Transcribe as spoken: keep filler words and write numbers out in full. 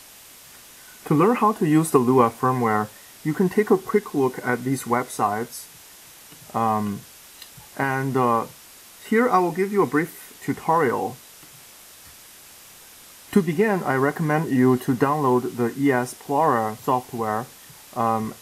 To learn how to use the Lua firmware, you can take a quick look at these websites. Um, and uh, here I will give you a brief tutorial. To begin, I recommend you to download the ESPLORER software. Um,